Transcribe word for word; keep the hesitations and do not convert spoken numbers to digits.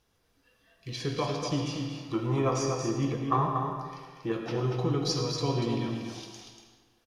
Il fait partie de l'université Lille un et a pour locaux l'Observatoire de Lille.